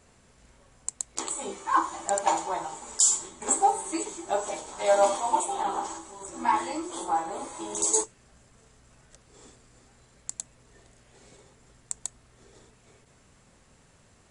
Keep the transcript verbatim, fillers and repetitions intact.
Sí, ok, ok, bueno. ¿Listo? Sí. Ok, pero ¿cómo se llama? Marlene. Vale, y...